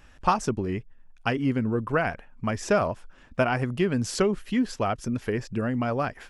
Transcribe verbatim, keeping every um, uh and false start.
Possibly, I even regret, myself, that I have given so few slaps in the face during my life.